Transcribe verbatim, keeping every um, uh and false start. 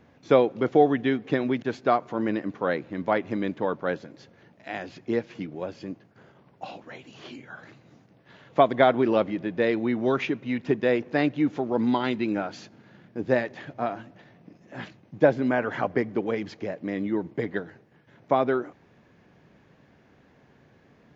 So before we do, can we just stop for a minute and pray? Invite him into our presence as if he wasn't already here. Father God, we love you today. We worship you today. Thank you for reminding us that uh, it doesn't matter how big the waves get, man, you're bigger. Father,